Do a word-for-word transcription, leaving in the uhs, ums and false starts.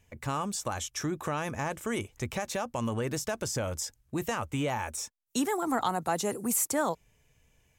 com slash true crime ad free to catch up on the latest episodes without the ads. Even when we're on a budget, we still